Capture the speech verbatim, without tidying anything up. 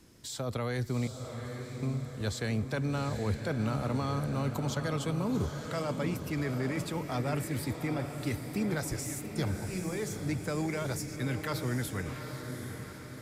A través de una, ya sea interna o externa, armada, no hay cómo sacar al señor Maduro. Cada país tiene el derecho a darse el sistema que estime. Gracias. Tiempo. Y no es dictadura. Gracias. En el caso de Venezuela.